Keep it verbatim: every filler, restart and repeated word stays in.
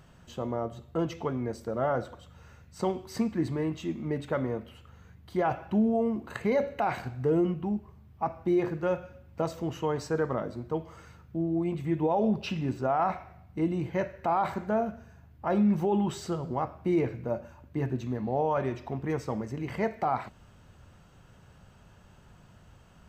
chamados anticolinesterásicos, são simplesmente medicamentos que atuam retardando a perda das funções cerebrais. Então, o indivíduo, ao utilizar, ele retarda a involução, a perda, a perda de memória, de compreensão, mas ele retarda.